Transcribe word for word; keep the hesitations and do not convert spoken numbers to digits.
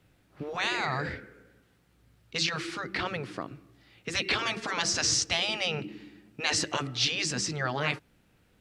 Where is your fruit coming from? Is it coming from a sustainingness of Jesus in your life?